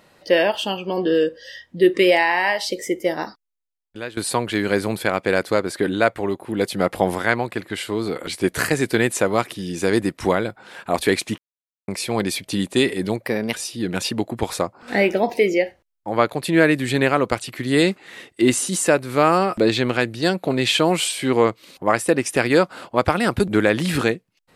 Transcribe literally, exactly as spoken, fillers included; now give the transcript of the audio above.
changement de, de pH, et cetera. Là, je sens que j'ai eu raison de faire appel à toi parce que là, pour le coup, là, tu m'apprends vraiment quelque chose. J'étais très étonné de savoir qu'ils avaient des poils. Alors, tu as expliqué les fonctions et les subtilités et donc, euh, merci, merci beaucoup pour ça. Avec grand plaisir. On va continuer à aller du général au particulier. Et si ça te va, bah, j'aimerais bien qu'on échange sur... On va rester à l'extérieur. On va parler un peu de la livrée.